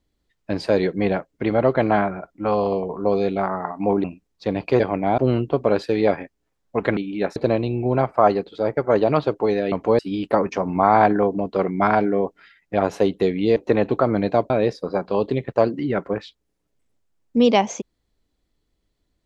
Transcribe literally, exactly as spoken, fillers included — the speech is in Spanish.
En serio, mira, primero que nada, lo, lo de la movilidad, tienes que dejar nada punto para ese viaje, porque ni hace tener ninguna falla, tú sabes que para allá no se puede ir, no puede ir caucho malo, motor malo, eh, aceite viejo, tener tu camioneta para eso, o sea, todo tiene que estar al día, pues. Mira, sí.